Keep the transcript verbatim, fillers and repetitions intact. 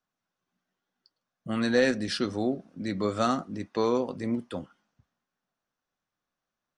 On élève des chevaux, des bovins, des porcs, des moutons.